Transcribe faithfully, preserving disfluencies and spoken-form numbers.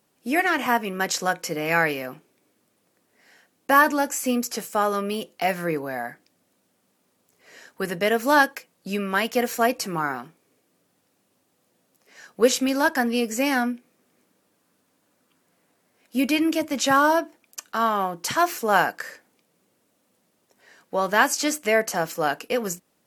You're not having much luck today, are you? Bad luck seems to follow me everywhere. With a bit of luck, you might get a flight tomorrow. Wish me luck on the exam. You didn't get the job? Oh, tough luck. Well, that's just their tough luck. It was